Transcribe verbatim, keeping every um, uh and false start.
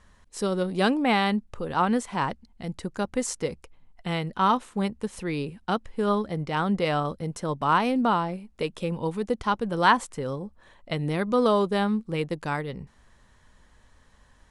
So the young man put on his hat and took up his stick, and off went the three, up hill and down dale, until by and by they came over the top of the last hill, and there below them lay the garden.